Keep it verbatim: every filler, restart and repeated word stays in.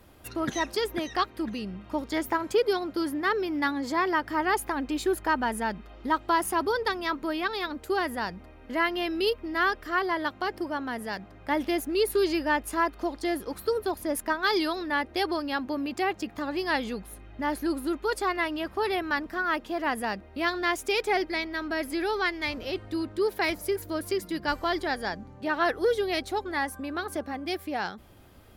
Scorecaptures ne kaktubin. Kokjes tang tidyong tuz namin nang ja la karas tang tishus kabazad. Lakpa sabon tang yang poyang yang tuazad. Range mik na kala lakpa tugamazad. Kaltes mi sujiga tsat kokjes uksung zokses kangalyong na tebong yang po mitar chik thagringa juks. Nasluk zurpo chana nge khore man khanga kherazad. Yang na state helpline number zero one nine eight two two five six four six two ka call chazad. Yagar ujunge chok nas mimang se phande fia.